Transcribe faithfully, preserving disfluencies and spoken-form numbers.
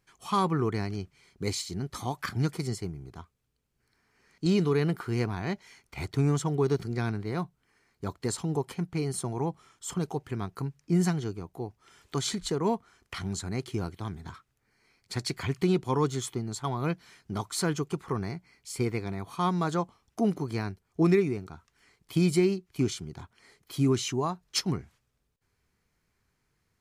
화합을 노래하니 메시지는 더 강력해진 셈입니다. 이 노래는 그해 말 대통령 선거에도 등장하는데요. 역대 선거 캠페인송으로 손에 꼽힐 만큼 인상적이었고 또 실제로 당선에 기여하기도 합니다. 자칫 갈등이 벌어질 수도 있는 상황을 넉살 좋게 풀어내 세대 간의 화합마저 꿈꾸게 한 오늘의 유행가 디제이 디오씨입니다. 디오씨와 춤을.